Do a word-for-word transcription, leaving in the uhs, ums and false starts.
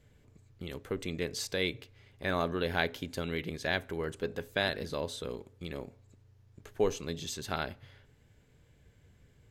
you know, protein dense steak, and I'll have really high ketone readings afterwards, but the fat is also, you know, proportionally just as high.